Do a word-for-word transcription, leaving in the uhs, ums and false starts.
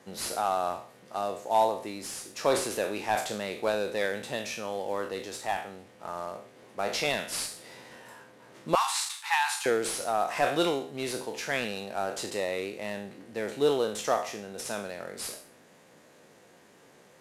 uh, of all of these choices that we have to make, whether they're intentional or they just happen uh, by chance. Most pastors uh, have little musical training uh, today, and there's little instruction in the seminaries.